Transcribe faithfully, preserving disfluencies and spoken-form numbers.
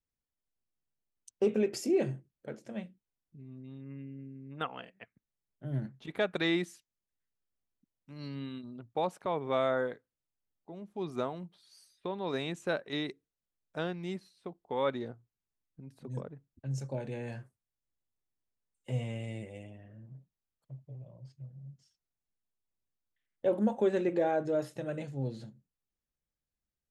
Epilepsia? Pode ser também. Hum, não é. Hum. Dica três. Hum, posso causar confusão, sonolência e anisocória. Anisocória. Anisocória é. É alguma coisa ligada ao sistema nervoso.